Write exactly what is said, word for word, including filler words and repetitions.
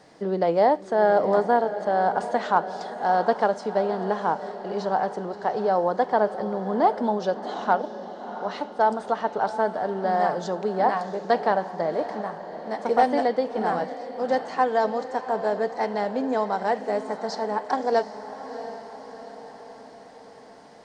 الولايات وزارة الصحة ذكرت في بيان لها الإجراءات الوقائية، وذكرت أنه هناك موجة حر، وحتى مصلحة الأرصاد الجوية نعم. ذكرت ذلك. نعم. تفاصيل لديك نوال. موجة حر مرتقبة بدءا من يوم غد ستشهدها أغلب